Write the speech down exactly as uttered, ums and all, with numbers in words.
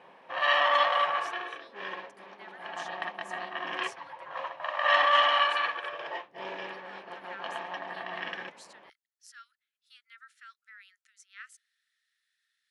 So he had never felt very enthusiastic.